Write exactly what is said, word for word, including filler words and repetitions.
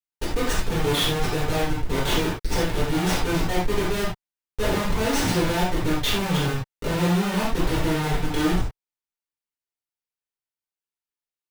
Fixed conditions that guide the troops type of use is equitable, but when prices are rapidly changing, then when you have to put them at the